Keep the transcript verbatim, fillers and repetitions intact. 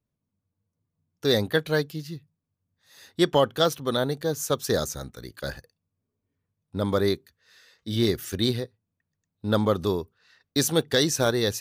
तो anchor try कीजिए। ये पॉडकास्ट बनाने का सबसे आसान तरीका है। नंबर एक, ये फ्री है। नंबर दो, इसमें कई सारे ऐसे